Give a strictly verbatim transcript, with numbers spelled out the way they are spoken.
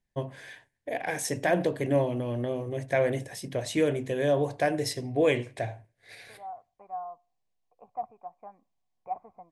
Hace tanto que no, no, no, no estaba en esta situación y te veo a vos tan desenvuelta. Pero, pero esta situación te hace sentir